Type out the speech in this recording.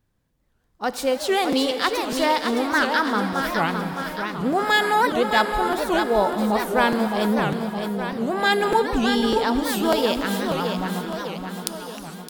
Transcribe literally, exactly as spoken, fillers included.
Ọchịchịrịnị atete nwoma ama mmọfra no. Nwoma no deda pono so wɔ mmɔfra no anim. Nwoma no mu pii ahosuo yɛ ahahammono.